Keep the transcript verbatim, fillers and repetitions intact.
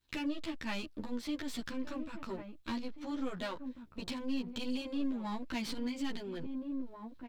सरकारनि थाखाय गंसे गोसोखां खाम्फाखौ आलिपुर र'डआव बिथांनि दिल्लीनि न'आव गायसननाय जादोंमोन।